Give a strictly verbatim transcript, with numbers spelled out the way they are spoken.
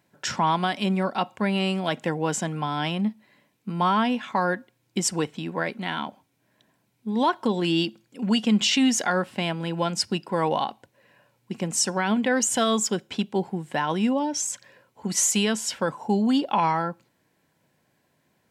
trauma in your upbringing like there was in mine, my heart is with you right now. Luckily, we can choose our family once we grow up. We can surround ourselves with people who value us, who see us for who we are,